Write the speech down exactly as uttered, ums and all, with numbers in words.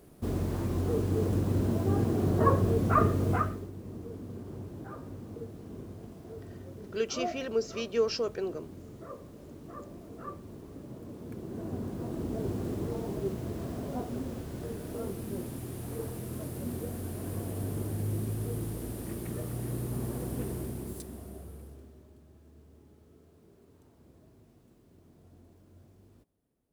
Включи фильмы с видеошоппингом.